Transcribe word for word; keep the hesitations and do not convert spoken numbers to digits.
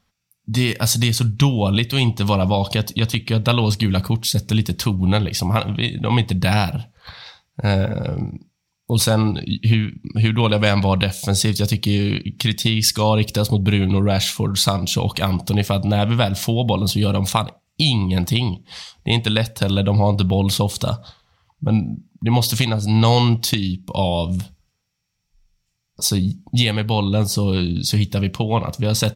det, alltså det är så dåligt att inte vara vaket. Jag tycker att Dalots gula kort sätter lite tonen liksom. Han, vi, de är inte där. Uh, och sen hur, hur dåliga vi än var defensivt. Jag tycker ju kritik ska riktas mot Bruno, Rashford, Sancho och Antony, för att när vi väl får bollen så gör de fan ingenting. Det är inte lätt heller, de har inte boll så ofta. Men det måste finnas någon typ av, alltså ge mig bollen så, så hittar vi på något. Vi har sett